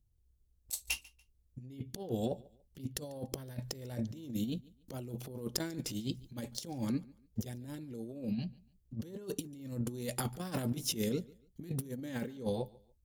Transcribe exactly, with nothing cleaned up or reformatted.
Nibo pi to pa latelo dini pa luprotanti macon Janan Luwum bedo I nino dwe apar abicel me dwe me aryo